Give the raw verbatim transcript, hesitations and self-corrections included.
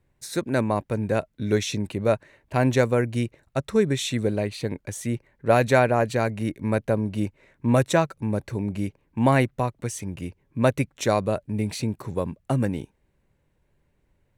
ꯁꯨꯞꯅ ꯃꯥꯄꯟꯗ ꯂꯣꯏꯁꯤꯟꯈꯤꯕ ꯊꯟꯖꯥꯚꯔꯒꯤ ꯑꯊꯣꯏꯕ ꯁꯤꯕ ꯂꯥꯏꯁꯪ ꯑꯁꯤ ꯔꯥꯖꯥꯔꯥꯖꯥꯒꯤ ꯃꯇꯝꯒꯤ ꯃꯆꯥꯛ ꯃꯊꯨꯝꯒꯤ ꯃꯥꯏꯄꯥꯛꯄꯁꯤꯡꯒꯤ ꯃꯇꯤꯛ ꯆꯥꯕ ꯅꯤꯡꯁꯤꯡ ꯈꯨꯚꯝ ꯑꯃꯅꯤ꯫